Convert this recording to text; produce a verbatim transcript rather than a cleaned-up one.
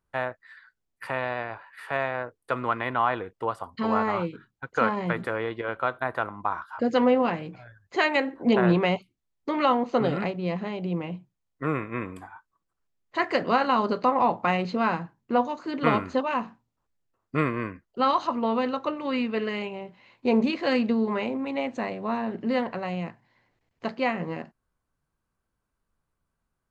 แค่แค่แค่จำนวนน้อยๆหรือตัวสองใช่ตัวเนาะถ้าเกิใช่ดไปเจอเยอะๆก็น่าจะลำบากครับก็จะไม่ไหวเออถ้างั้นอย่างแต่นี้ไหมนุ่มลองเสนออืมไอเดียให้ดีไหม อืมอืมถ้าเกิดว่าเราจะต้องออกไปใช่ป่ะเราก็ขึ้นรอืมถใช่ป่ะอืมอืมเราก็ขับรถไปแล้วก็ลุยไปเลยไงอย่างที่เคยดูไหมไม่แน่ใจว่าเรื่องอะไรอ่ะสักอย่างอ่ะ